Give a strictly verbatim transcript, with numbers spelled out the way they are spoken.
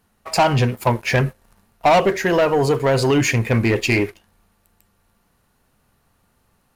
tangent function, arbitrary levels of resolution can be achieved.